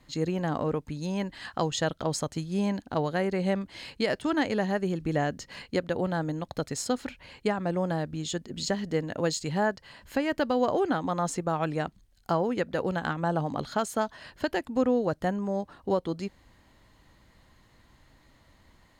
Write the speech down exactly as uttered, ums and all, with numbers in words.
مهاجرين أوروبيين أو شرق أوسطيين أو غيرهم يأتون إلى هذه البلاد، يبدأون من نقطة الصفر، يعملون بجهد واجتهاد فيتبوؤون مناصب عليا، أو يبدأون أعمالهم الخاصة فتكبر وتنمو وتضيف